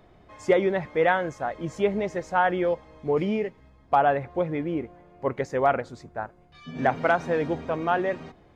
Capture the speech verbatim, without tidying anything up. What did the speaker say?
si hay una esperanza y si es necesario morir para después vivir, porque se va a resucitar. La frase de Gustav Mahler